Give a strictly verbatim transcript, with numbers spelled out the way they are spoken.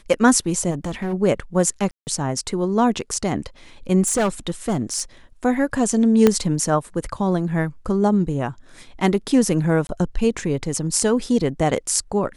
It must be said that her wit was exercised to a large extent in self-defense, for her cousin amused himself with calling her Columbia, and accusing her of a patriotism so heated that it scorched